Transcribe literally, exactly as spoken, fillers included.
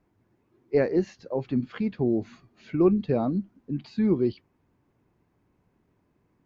Er ist auf dem Friedhof Fluntern in Zürich.